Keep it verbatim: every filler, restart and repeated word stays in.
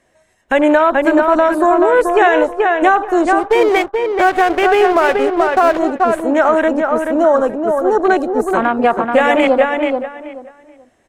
Hani ne yaptığını falan sormuyoruz yani. yani. Yaptığın şey belli. Zaten bebeğin var diye ne tarlaya gitmişsin, ne ahıra gitmişsin, ne ona gitmişsin, ne buna gitmişsin. Anam yapar. Yani yani.